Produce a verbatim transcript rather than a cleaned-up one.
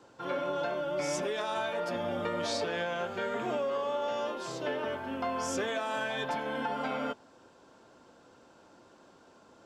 Say I do, say I do, oh, say I do, say I do.